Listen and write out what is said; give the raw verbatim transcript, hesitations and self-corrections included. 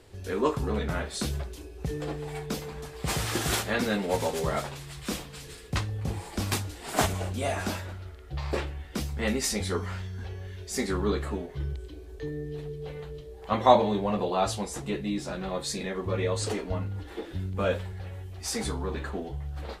They look really nice. And then more bubble wrap. Yeah. Man, these things are these things are really cool. I'm probably one of the last ones to get these. I know I've seen everybody else get one, but these things are really cool.